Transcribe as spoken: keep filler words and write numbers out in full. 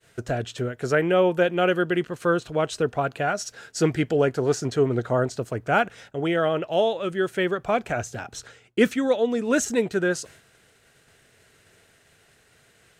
attached to it, because I know that not everybody prefers to watch their podcasts. Some people like to listen to them in the car and stuff like that. And we are on all of your favorite podcast apps. If you were only listening to this